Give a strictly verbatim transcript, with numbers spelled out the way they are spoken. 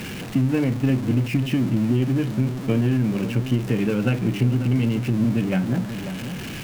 İzlemek direkt bir iki üçü izleyebilirsin. Öneririm bunu. Çok iyi seridir. Özellikle üçüncü film en iyi filmidir yani.